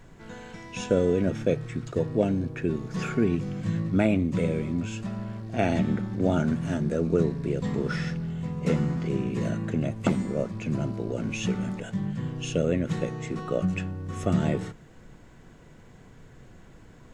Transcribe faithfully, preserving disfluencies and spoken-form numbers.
So in effect you've got one, two, three main bearings and one, and there will be a bush in the uh, connecting rod to number one cylinder. So in effect you've got five